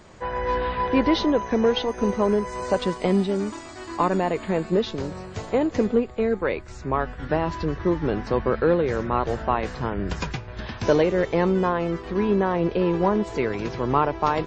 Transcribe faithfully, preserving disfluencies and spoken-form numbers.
The addition of commercial components such as engines, automatic transmissions, and complete air brakes mark vast improvements over earlier Model five tons. The later M nine thirty-nine A one series were modified